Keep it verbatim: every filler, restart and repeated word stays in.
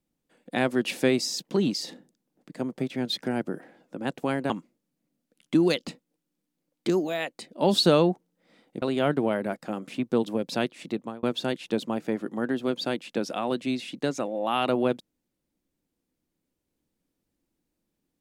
Average Face, please become a Patreon subscriber. The Matt Dwyer dot com. Do it. Do it. Also, L E R Dwyer dot com. She builds websites. She did my website. She does My Favorite Murders website. She does Ologies. She does a lot of websites.